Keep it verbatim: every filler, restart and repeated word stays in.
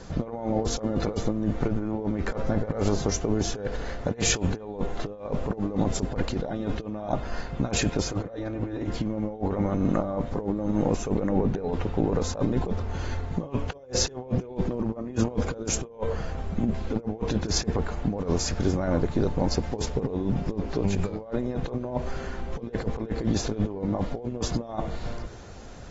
Normalno ovo sam je trasno predviduvamo и катна гаража со што би се решил дел од проблемот со паркирањето на нашите сограѓани, бидејќи имаме огромен проблем, особено во делот околу расадникот. Но тоа е се во делот на урбанизмот, каде што работите сепак мора да си признаеме дека идат малце поспоро од очекувањето, но полека полека ги средуваме. А по однос на